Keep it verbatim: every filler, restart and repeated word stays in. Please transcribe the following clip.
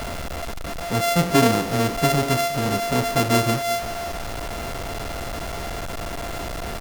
Ensuite, on a une présentation de la science